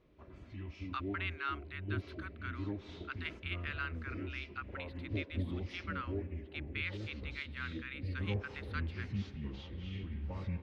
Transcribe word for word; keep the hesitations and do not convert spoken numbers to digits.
ਆਪਣੇ ਨਾਮ ਤੇ ਦਸਤਖਤ ਕਰੋ ਅਤੇ ਇਹ ਐਲਾਨ ਕਰਨ ਲਈ ਆਪਣੀ ਸਥਿਤੀ ਦੀ ਸੂਚੀ ਬਣਾਓ ਕਿ ਪੇਸ਼ ਕੀਤੀ ਗਈ ਜਾਣਕਾਰੀ ਸਹੀ ਅਤੇ ਸੱਚ ਹੈ।